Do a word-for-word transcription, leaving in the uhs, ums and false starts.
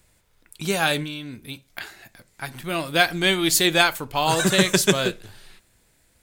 Yeah, I mean, I don't know, that maybe we save that for politics, but